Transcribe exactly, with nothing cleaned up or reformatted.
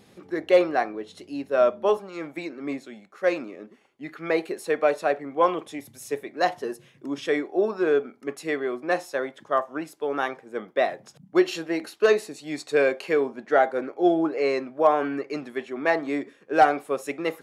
the game language to either Bosnian, Vietnamese, or Ukrainian, you can make it so by typing one or two specific letters, it will show you all the materials necessary to craft respawn anchors and beds, which are the explosives used to kill the dragon, all in one individual menu, allowing for significant